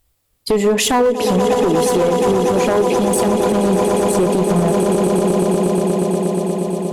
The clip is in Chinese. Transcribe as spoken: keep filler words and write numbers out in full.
就是说稍微平处一些，就是说稍微偏乡村一些地方的。